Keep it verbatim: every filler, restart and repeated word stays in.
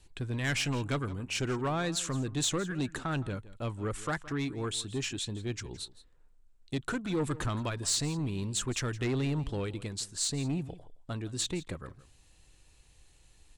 to the national government should arise from the disorderly conduct of refractory or seditious individuals, it could be overcome by the same means which are daily employed against the same evil under the state government.